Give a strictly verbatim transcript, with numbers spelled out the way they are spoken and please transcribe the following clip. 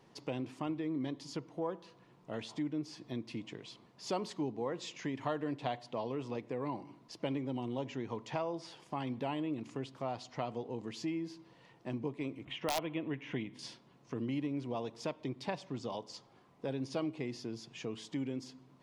spend funding meant to support our students and teachers. Some school boards treat hard-earned tax dollars like their own, spending them on luxury hotels, fine dining and first-class travel overseas, and booking extravagant retreats for meetings while accepting test results that in some cases show students